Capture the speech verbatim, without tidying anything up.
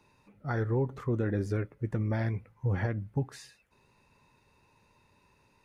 I rode through the desert with a man who had books.